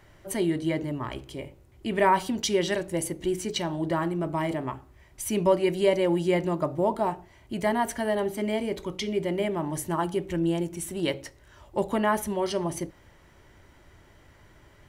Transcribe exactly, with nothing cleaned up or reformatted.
i od jedne majke. Ibrahim, čije žrtve se prisjećamo u danima Bajrama, simbol je vjere u jednoga Boga i danas kada nam se nerijetko čini da nemamo snage promijeniti svijet, oko nas možemo se